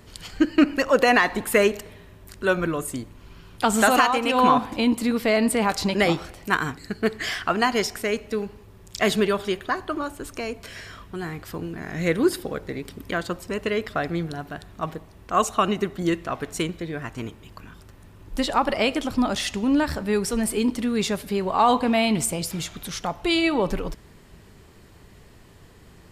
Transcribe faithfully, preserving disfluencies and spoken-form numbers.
Und dann hätte ich gesagt, lassen wir sein. Also das so hätte ich nicht gemacht. Interview, Fernsehen hättest du nicht nein, gemacht? Nein, aber dann hast du gesagt, du hast mir ja auch ein bisschen erklärt, um was es geht. Und dann habe ich gefunden, eine Herausforderung. Ich hatte schon zwei, drei in meinem Leben. Aber das kann ich dir bieten, aber das Interview hätte ich nicht mitgemacht. Das ist aber eigentlich noch erstaunlich, weil so ein Interview ist ja viel allgemein. Was sagst du zum Beispiel zu stabil? Oder, oder